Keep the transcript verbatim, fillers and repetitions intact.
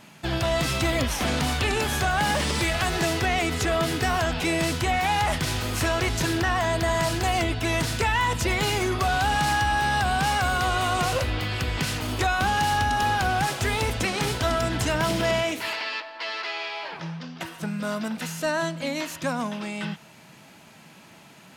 느낄 수 있어 Beyond the wave 좀 더 크게 소리쳐 난 하늘 끝까지 Go drifting on the wave At the moment the sun is going